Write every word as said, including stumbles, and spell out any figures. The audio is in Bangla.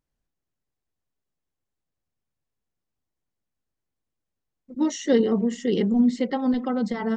অবশ্যই অবশ্যই, এবং সেটা মনে করো যারা